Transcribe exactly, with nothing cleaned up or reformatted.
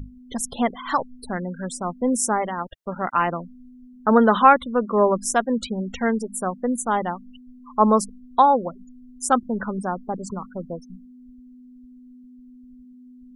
just can't help turning herself inside out for her idol. And when the heart of a girl of seventeen turns itself inside out, almost always something comes out that is not her business.